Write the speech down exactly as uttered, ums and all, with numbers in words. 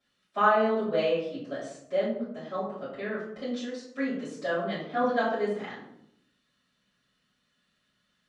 filed away heedless, then with the help of a pair of pincers freed the stone and held it up in his hand.